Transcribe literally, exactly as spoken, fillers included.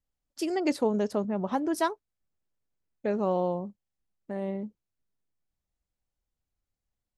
찍는 게 좋은데 저는 그냥 뭐 한두 장? 그래서 네.